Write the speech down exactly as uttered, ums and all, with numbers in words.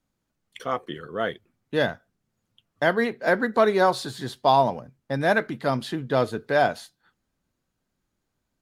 Copier, right. Yeah. Every everybody else is just following. And then it becomes who does it best.